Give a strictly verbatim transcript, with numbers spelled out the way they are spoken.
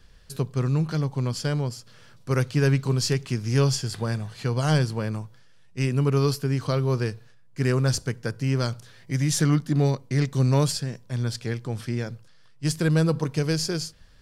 esto, pero nunca lo conocemos. Pero aquí David conocía que Dios es bueno, Jehová es bueno. Y número dos, te dijo algo de creó una expectativa. Y dice el último, Él conoce en los que Él confía. Y es tremendo porque a veces